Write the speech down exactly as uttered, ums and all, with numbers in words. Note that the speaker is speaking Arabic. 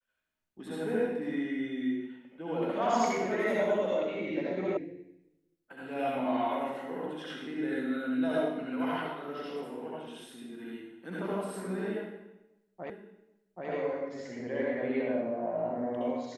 وسافرت دول مصر كويسة برضه أكيد، لكن لا ما اعرفش، ما رحتش كتير لان انا من لا من واحد كده اشوف ما رحتش اسكندريه. انت رحت اسكندريه؟ أيوة اسكندرية جميلة. أنا رحت